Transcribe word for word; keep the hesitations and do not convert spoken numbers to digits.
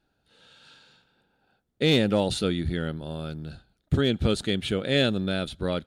And also you hear him on pre- and post-game show and the Mavs broadcast.